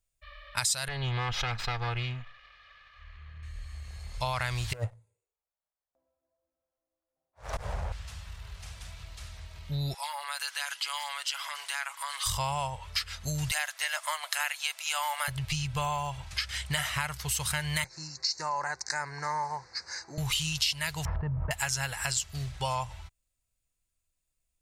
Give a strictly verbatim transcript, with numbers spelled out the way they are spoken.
اثر نیما شهسواری. آرمیده. او آمده در جام جهان در آن خاک، او در دل آن قریه بیامد بی باک. نه حرف و سخن نه هیچ دارد غمناک، او هیچ نگفته به ازل از او با.